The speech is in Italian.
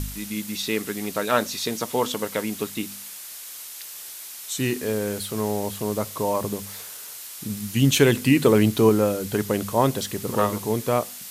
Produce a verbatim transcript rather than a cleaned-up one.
di, di, di sempre di un italiano, anzi senza forse, perché ha vinto il titolo. Sì, eh, sono, sono d'accordo. Vincere il titolo, ha vinto il, il three point contest, che per quello che conta